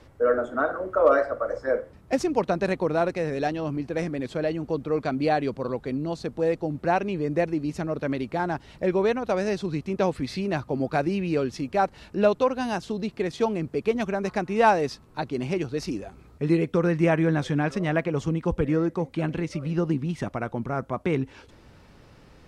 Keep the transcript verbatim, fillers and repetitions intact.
pero el nacional nunca va a desaparecer. Es importante recordar que desde el año dos mil tres en Venezuela hay un control cambiario, por lo que no se puede comprar ni vender divisa norteamericana. El gobierno, a través de sus distintas oficinas, como Cadivi o el SICAD, la otorgan a su discreción en pequeñas o grandes cantidades a quienes ellos decidan. El director del diario El Nacional señala que los únicos periódicos que han recibido divisas para comprar papel